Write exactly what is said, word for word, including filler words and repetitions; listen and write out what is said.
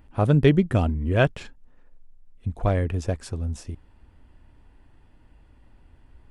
"Haven't they begun yet?" inquired His Excellency.